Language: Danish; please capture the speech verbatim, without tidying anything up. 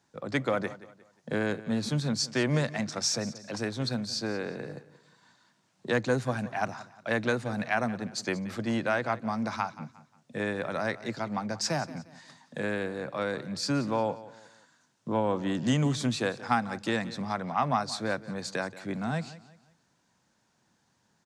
Og det gør det. Øh, men jeg synes, hans stemme er interessant. Altså, jeg synes, hans... Øh, jeg er glad for, at han er der. Og jeg er glad for, at han er der med den stemme, fordi der er ikke ret mange, der har den. Øh, og der er ikke ret mange, der tager den. Øh, og i en tid, hvor, hvor vi lige nu, synes jeg, har en regering, som har det meget, meget svært med stærke kvinder, ikke?